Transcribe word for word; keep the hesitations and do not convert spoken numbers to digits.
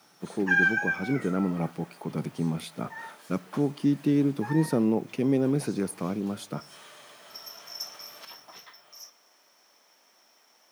講義で僕は初めて生のラップを聞くことができました。ラップを聞いているとフニさんの懸命なメッセージが伝わりました。